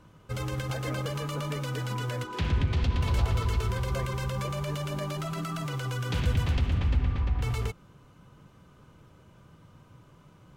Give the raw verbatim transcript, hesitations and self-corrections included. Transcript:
I think that there's a big disconnect between a lot of like disconnect.